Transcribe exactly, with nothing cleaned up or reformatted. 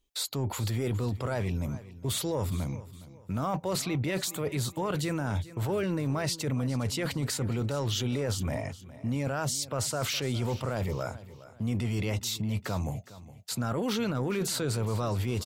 Стук в дверь был правильным, условным. Но после бегства из Ордена вольный мастер-мнемотехник соблюдал железное, не раз спасавшее его правило — не доверять никому. Снаружи на улице завывал ветер.